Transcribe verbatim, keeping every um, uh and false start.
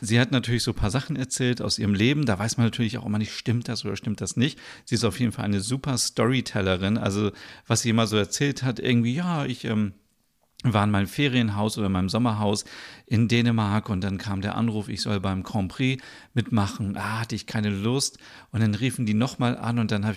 Sie hat natürlich so ein paar Sachen erzählt aus ihrem Leben. Da weiß man natürlich auch immer nicht, stimmt das oder stimmt das nicht. Sie ist auf jeden Fall eine super Storytellerin. Also was sie immer so erzählt hat, irgendwie, ja, ich ähm, war in meinem Ferienhaus oder in meinem Sommerhaus in Dänemark und dann kam der Anruf, ich soll beim Grand Prix mitmachen. Ah, hatte ich keine Lust. Und dann riefen die nochmal an und dann habe